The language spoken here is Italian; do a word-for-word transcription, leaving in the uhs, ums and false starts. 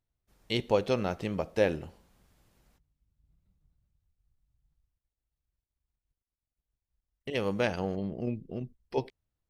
e poi tornate in battello. E vabbè, un, un, un po'.